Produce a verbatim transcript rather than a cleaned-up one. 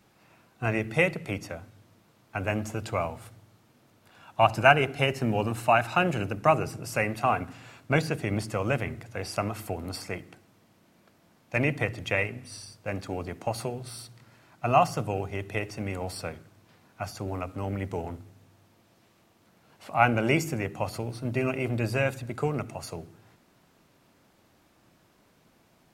And he appeared to Peter, and then to the twelve. After that, he appeared to more than five hundred of the brothers at the same time, most of whom are still living, though some have fallen asleep. Then he appeared to James, then to all the apostles, and last of all, he appeared to me also, as to one abnormally born. For I am the least of the apostles, and do not even deserve to be called an apostle,